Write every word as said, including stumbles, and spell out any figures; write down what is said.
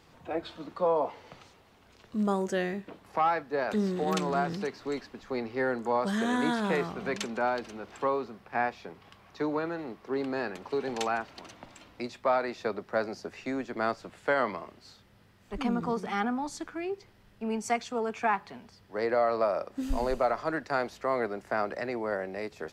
Thanks for the call. Mulder. Five deaths, mm. four in the last six weeks between here and Boston. Wow. In each case, the victim dies in the throes of passion. Two women and three men, including the last one. Each body showed the presence of huge amounts of pheromones. The chemicals mm. animals secrete? You mean sexual attractants? Radar love. Only about a hundred times stronger than found anywhere in nature.